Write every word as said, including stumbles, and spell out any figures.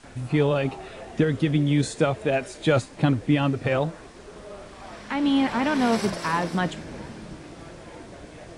You feel like they're giving you stuff that's just kind of beyond the pale? I mean, I don't know if it's as much